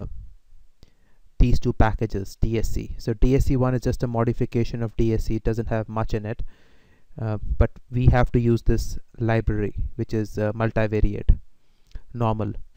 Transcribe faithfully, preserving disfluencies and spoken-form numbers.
these two packages, D S C. So D S C one is just a modification of D S C. It doesn't have much in it, uh, but we have to use this library, which is uh, multivariate normal.